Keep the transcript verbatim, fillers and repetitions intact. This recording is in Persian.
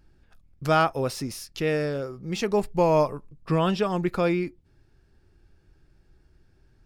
و اواسیس که میشه گفت با گرانژ آمریکایی